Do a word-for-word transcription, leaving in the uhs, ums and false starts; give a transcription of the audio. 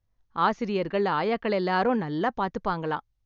ஆசிரியர்கள், ஆயாக்கள் எல்லாரும் நல்லா பாத்துப்பாங்களாம்.